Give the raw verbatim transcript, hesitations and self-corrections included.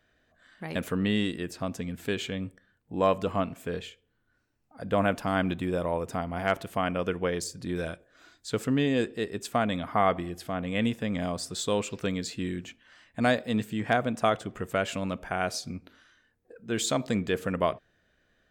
Right. And for me, it's hunting and fishing. Love to hunt and fish. I don't have time to do that all the time. I have to find other ways to do that. So for me, it, it's finding a hobby. It's finding anything else. The social thing is huge. And I and if you haven't talked to a professional in the past, and there's something different about